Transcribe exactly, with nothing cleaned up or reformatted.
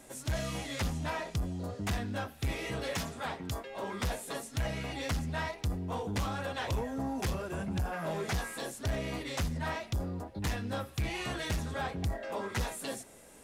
It's ladies' night, and the feeling's right. Oh yes, it's ladies' night. Oh what a night. Oh what a night. Oh yes, it's ladies' night, and the feeling's right. Oh yes, it's